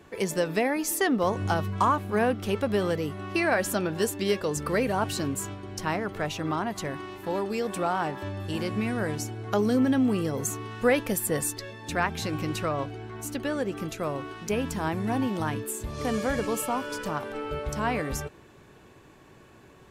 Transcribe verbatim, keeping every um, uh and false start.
is the very symbol of off-road capability. Here are some of this vehicle's great options: tire pressure monitor, four-wheel drive, heated mirrors, aluminum wheels, brake assist, traction control, stability control, daytime running lights, convertible soft top, tires,